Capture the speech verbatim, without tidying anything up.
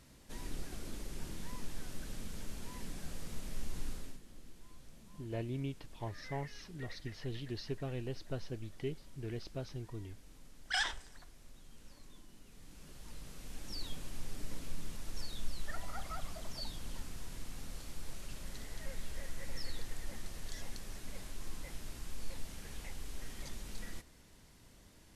La limite prend sens lorsqu'il s'agit de séparer l'espace habité de l'espace inconnu.